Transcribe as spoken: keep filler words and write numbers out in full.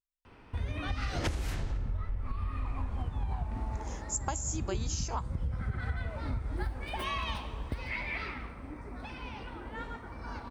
Спасибо еще.